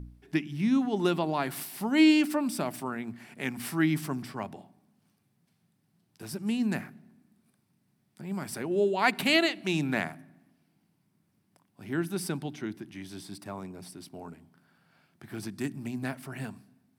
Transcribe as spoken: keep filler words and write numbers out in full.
that you will live a life free from suffering and free from trouble. Does it mean that? Now you might say, well, why can't it mean that? Well, here's the simple truth that Jesus is telling us this morning. Because it didn't mean that for him.